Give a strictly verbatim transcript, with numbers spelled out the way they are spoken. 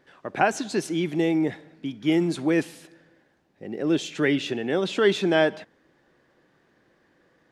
Our passage this evening begins with an illustration, an illustration that